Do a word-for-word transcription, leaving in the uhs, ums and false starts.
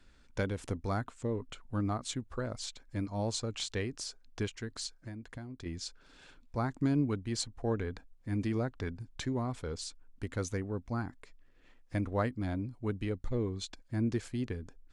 that if the black vote were not suppressed in all such states, districts, and counties, black men would be supported and elected to office because they were black, and white men would be opposed and defeated